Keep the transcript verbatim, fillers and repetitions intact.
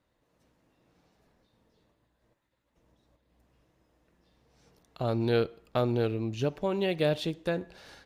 Anlıyor, anlıyorum. Japonya gerçekten